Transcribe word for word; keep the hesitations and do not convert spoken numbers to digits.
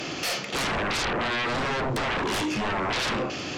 If you're